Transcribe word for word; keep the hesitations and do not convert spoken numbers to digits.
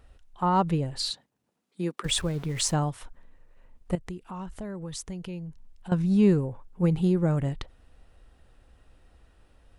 obvious, you persuade yourself, that the author was thinking of you when he wrote it.